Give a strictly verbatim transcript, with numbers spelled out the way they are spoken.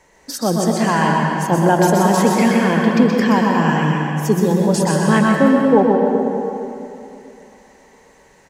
สอนสถานสำหรับสมาชิกทหารที่ถูกฆ่าตายซึ่งยังบ่สามารถค้นพบ